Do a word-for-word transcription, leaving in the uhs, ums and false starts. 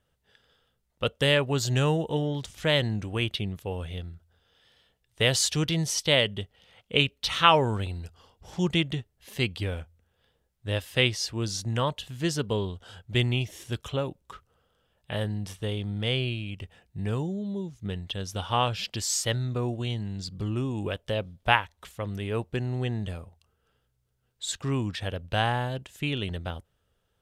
But there was no old friend waiting for him. There stood instead a towering, hooded figure. Their face was not visible beneath the cloak, and they made no movement as the harsh December winds blew at their back from the open window. Scrooge had a bad feeling about them.